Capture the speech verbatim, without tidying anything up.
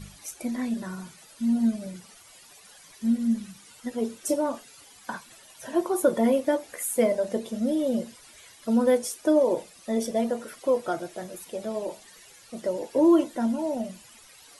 してないな。うん。うん。なんか一番、あ、それこそ大学生の時に、友達と、私大学福岡だったんですけど、えっと、大分の